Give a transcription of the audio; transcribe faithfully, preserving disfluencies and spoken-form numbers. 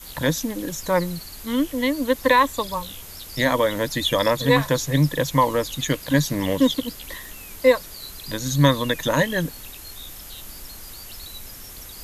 Was? Ist dann. Hm, ne, wird Drahsobern. Ja, aber hört sich so an, als wenn ja. ich das Hemd erstmal oder das T-Shirt pressen muss. Ja. Das ist mal so eine kleine